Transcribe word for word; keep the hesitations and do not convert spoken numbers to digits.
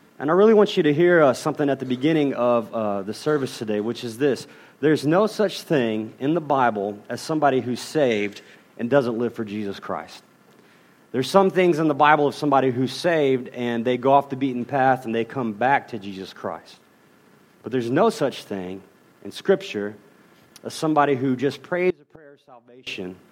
And I really want you to hear uh, something at the beginning of uh, the service today, which is this. There's no such thing in the Bible as somebody who's saved and doesn't live for Jesus Christ. There's some things in the Bible of somebody who's saved and they go off the beaten path and they come back to Jesus Christ. But there's no such thing in Scripture as somebody who just prays a prayer of salvation